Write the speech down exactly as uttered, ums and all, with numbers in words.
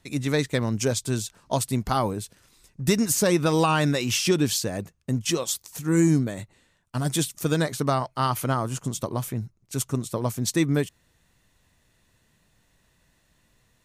Ricky Gervais came on dressed as Austin Powers, didn't say the line that he should have said, and just threw me. And I just, for the next about half an hour, just couldn't stop laughing. Just couldn't stop laughing. Stephen Merchant.